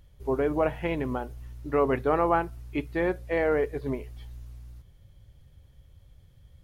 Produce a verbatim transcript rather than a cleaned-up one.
por Edward Heinemann, Robert Donovan y Ted R. Smith.